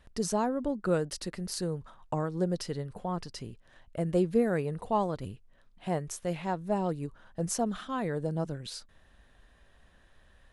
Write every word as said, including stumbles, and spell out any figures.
Desirable goods to consume are limited in quantity, and they vary in quality. Hence, they have value and some higher than others.